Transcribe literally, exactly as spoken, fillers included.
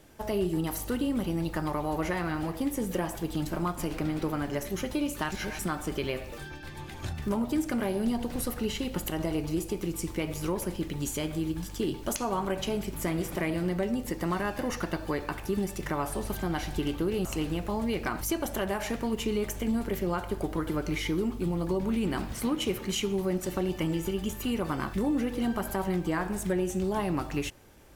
пятого июня в студии Марина Никанорова. Уважаемые мамутинцы, здравствуйте. Информация рекомендована для слушателей старше шестнадцати лет. В Мамутинском районе от укусов клещей пострадали двести тридцать пять взрослых и пятьдесят девять детей. По словам врача-инфекциониста районной больницы Тамары Атрошко, такой активности кровососов на нашей территории последние полвека. Все пострадавшие получили экстренную профилактику противоклещевым иммуноглобулином. Случаев клещевого энцефалита не зарегистрировано. Двум жителям поставлен диагноз болезнь Лайма, клещ